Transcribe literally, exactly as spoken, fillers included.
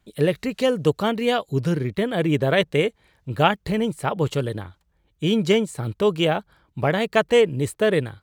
Electrical ᱫᱳᱠᱟᱱ ᱨᱮᱭᱟᱜ ᱩᱫᱷᱟᱹᱨ return ᱟᱹᱨᱤ ᱫᱟᱨᱟᱭᱛᱮ ᱜᱟᱨᱰ ᱴᱷᱮᱱᱤᱧ ᱥᱟᱵ ᱦᱚᱪᱚ ᱞᱮᱱᱟ, ᱤᱧ ᱡᱮᱧ ᱥᱟᱱᱛᱚ ᱜᱮᱭᱟ ᱵᱟᱰᱟᱭ ᱠᱟᱛᱮᱭ ᱱᱤᱥᱛᱟᱹᱨ ᱮᱱᱟ ᱾